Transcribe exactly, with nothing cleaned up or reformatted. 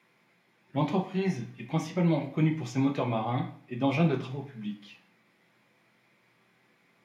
L'entreprise est principalement reconnue pour ses moteurs marins et d'engins de travaux publics.